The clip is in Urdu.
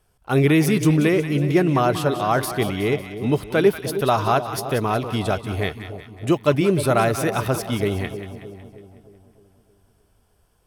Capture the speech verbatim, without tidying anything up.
انگریزی جملے انڈین مارشل آرٹس کے لیے مختلف اصطلاحات استعمال کی جاتی ہیں جو قدیم ذرائع سے اخذ کی گئی ہیں۔